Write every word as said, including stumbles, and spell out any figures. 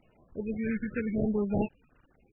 If you can handle that.